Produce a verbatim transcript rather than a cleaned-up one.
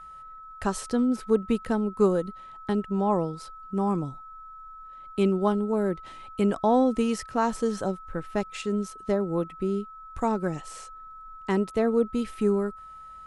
Customs would become good and morals normal. In one word, in all these classes of perfections there would be progress, and there would be fewer